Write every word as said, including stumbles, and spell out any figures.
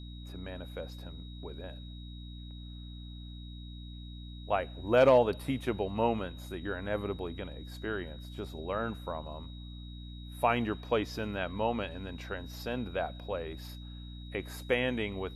to manifest him within. Like, let all the teachable moments that you're inevitably going to experience, just learn from them, find your place in that moment, and then transcend that place, expanding with